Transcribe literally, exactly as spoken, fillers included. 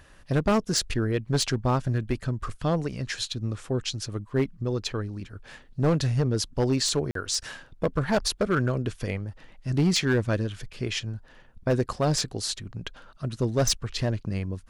At about this period, Mister Boffin had become profoundly interested in the fortunes of a great military leader, known to him as Bully Sawyers, but perhaps better known to fame, and easier of identification, by the classical student under the less Britannic name of